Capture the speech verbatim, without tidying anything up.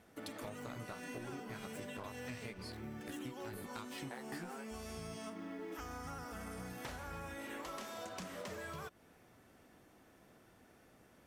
Auf einem Dachboden, er hat sich dort erhängt. Es gibt einen Abschnitt.